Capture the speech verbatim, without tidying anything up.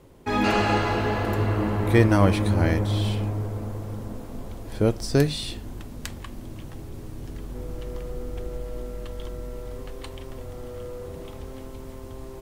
Genauigkeit vierzig.